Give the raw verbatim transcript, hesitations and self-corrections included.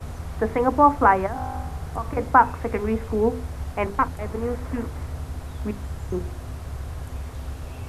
the Singapore Flyer, Orchid Park Secondary School, and Park Avenue Suites.